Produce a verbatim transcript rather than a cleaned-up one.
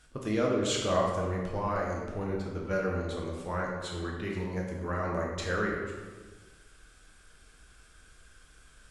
But the others scoffed in reply and pointed to the veterans on the flanks who were digging at the ground like terriers.